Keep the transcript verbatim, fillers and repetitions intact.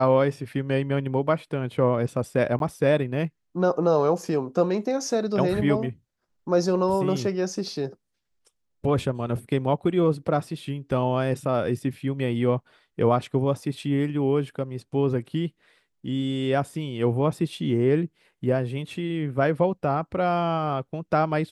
Ó, esse filme aí me animou bastante, ó. Essa sé... é uma série, né? Não, não, é um filme. Também tem a série do É um Hannibal, filme. mas eu não, não Sim. cheguei a assistir. Poxa, mano, eu fiquei mó curioso pra assistir então ó, essa, esse filme aí, ó. Eu acho que eu vou assistir ele hoje com a minha esposa aqui. E assim, eu vou assistir ele e a gente vai voltar pra contar mais